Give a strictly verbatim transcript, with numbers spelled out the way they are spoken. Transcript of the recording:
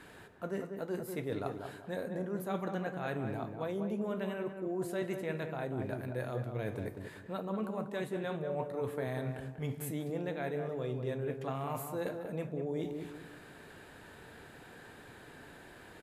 അത് അത് ശരിയല്ല. നിരുത്സാഹപ്പെടുത്തേണ്ട കാര്യമില്ല. വൈൻഡിങ് കൊണ്ട് അങ്ങനെ ഒരു കോഴ്സായിട്ട് ചെയ്യേണ്ട കാര്യമില്ല എൻ്റെ അഭിപ്രായത്തിൽ. നമുക്ക് അത്യാവശ്യമില്ല മോട്ടർ, ഫാൻ, മിക്സി ഇങ്ങനത്തെ കാര്യങ്ങൾ വൈൻഡ് ചെയ്യാൻ ഒരു ക്ലാസ്സിന് പോയി